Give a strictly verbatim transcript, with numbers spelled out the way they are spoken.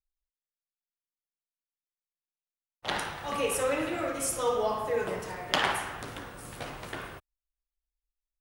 Okay, so we're going to do a really slow walkthrough of the entire dance.